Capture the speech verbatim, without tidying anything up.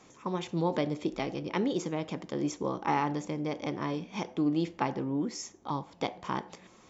how much more benefit that I getting I mean it's a very capitalist world I understand that and I had to live by the rules of that part